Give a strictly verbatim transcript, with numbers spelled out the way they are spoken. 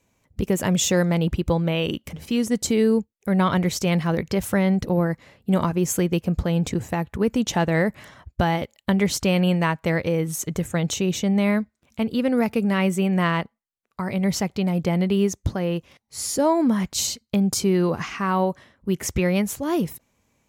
because I'm sure many people may confuse the two or not understand how they're different, or, you know, obviously they can play into effect with each other, but understanding that there is a differentiation there, and even recognizing that our intersecting identities play so much into how we experience life.